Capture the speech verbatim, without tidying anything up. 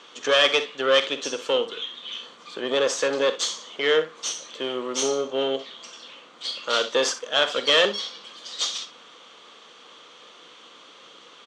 drag it directly to the folder. So we're going to send it here to removable uh, disk F again.